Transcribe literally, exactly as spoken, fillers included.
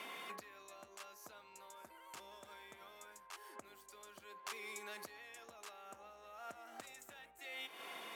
делала со мной. Ой-ой, ну что же ты наделала?